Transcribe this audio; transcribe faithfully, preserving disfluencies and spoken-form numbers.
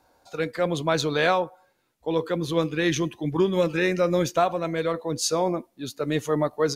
trancamos mais o Léo, colocamos o Andrei junto com o Bruno. O Andrei ainda não estava na melhor condição, né? Isso também foi uma coisa